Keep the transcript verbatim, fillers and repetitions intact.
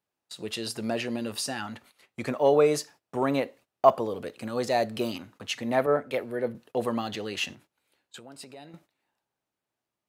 which is the measurement of sound, you can always bring it up a little bit. You can always add gain, but you can never get rid of overmodulation. So once again,